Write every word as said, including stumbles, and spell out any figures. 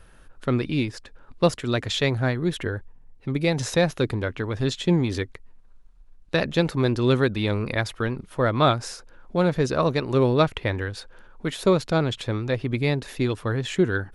From the east, blustered like a Shanghai rooster, and began to sass the conductor with his chin music. That gentleman delivered the young aspirant for a muss, one of his elegant little left-handers, which so astonished him that he began to feel for his shooter.